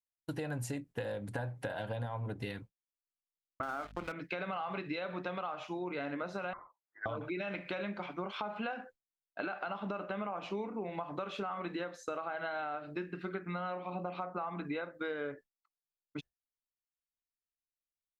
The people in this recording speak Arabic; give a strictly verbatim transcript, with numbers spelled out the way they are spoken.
صوتي انا نسيت آه، بتاعت اغاني عمرو دياب. ما كنا بنتكلم عن عمرو دياب وتامر عاشور، يعني مثلا لو اه. جينا نتكلم كحضور حفله، لا انا احضر تامر عاشور وما احضرش لعمرو دياب. الصراحه انا ضد فكره ان انا اروح احضر حفله عمرو دياب.